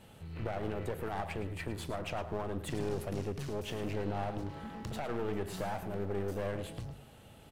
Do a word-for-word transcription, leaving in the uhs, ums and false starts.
about, you know, different options between Smart Shop one and two, if I needed a tool change or not. And just had a really good staff, and everybody was there just